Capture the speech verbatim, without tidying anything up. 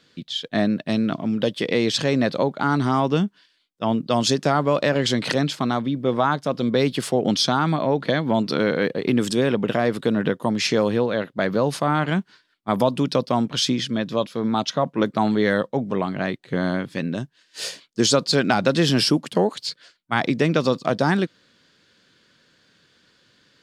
iets. En, en omdat je E S G net ook aanhaalde, dan, dan zit daar wel ergens een grens van, nou wie bewaakt dat een beetje voor ons samen ook, hè? Want uh, individuele bedrijven kunnen er commercieel heel erg bij welvaren. Maar wat doet dat dan precies met wat we maatschappelijk dan weer ook belangrijk uh, vinden? Dus dat, uh, nou, dat is een zoektocht. Maar ik denk dat dat uiteindelijk